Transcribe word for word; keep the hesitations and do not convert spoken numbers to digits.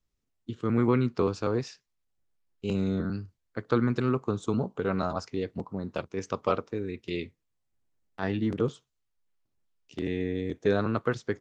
y fue muy bonito, ¿sabes? Em, Actualmente no lo consumo, pero nada más quería como comentarte esta parte de que hay libros que te dan una perspectiva